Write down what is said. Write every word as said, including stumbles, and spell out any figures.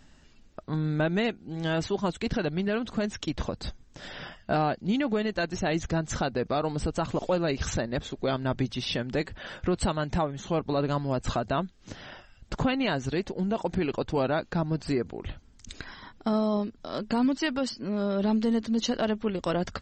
მე სულ ხანს ვკითხე და მინდა რომ თქვენც კითხოთ. ნინო გვენეტაძის აი ეს განცხადება, რომელსაც ახლა ყველა იხსენებს უკვე ამ ნაბიჯის შემდეგ, როცა მან თავი მსხვერპლად გამოაცხადა, თქვენი აზრით უნდა ყოფილიყო თუ არა გამოძიებული? გამოძიებას რამდენადმე ჩატარებულიყო, რა თქმა